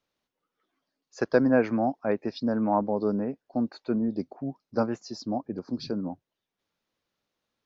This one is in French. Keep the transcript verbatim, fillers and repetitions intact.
Cet aménagement a été finalement abandonné compte tenu des coûts d'investissement et de fonctionnement.